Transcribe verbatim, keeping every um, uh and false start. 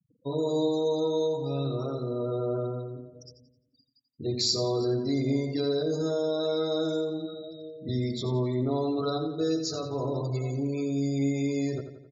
خواهد. یک سال دیگه هم بی تو این عمرم به تباهی